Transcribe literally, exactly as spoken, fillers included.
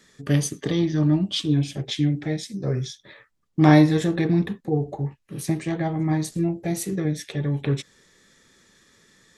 O P S três eu não tinha, só tinha o P S dois. Mas eu joguei muito pouco. Eu sempre jogava mais no P S dois, que era o que eu